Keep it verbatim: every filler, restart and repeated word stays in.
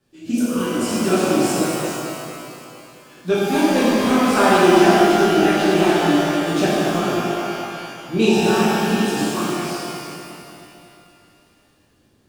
He's honest. He does what he says. The fact that he prophesied in chapter two and actually happened in chapter five means God keeps his promise.